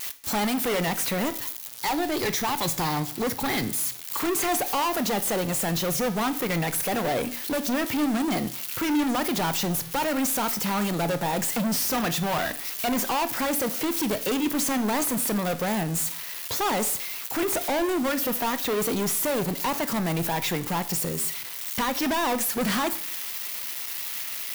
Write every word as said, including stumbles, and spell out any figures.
Planning for your next trip? Elevate your travel style with Quince. Quince has all the jet-setting essentials you'll want for your next getaway, like European linen, premium luggage options, buttery soft Italian leather bags, and so much more. And is all priced at fifty to eighty percent less than similar brands. Plus, Quince only works with factories that use safe and ethical manufacturing practices. Pack your bags with high...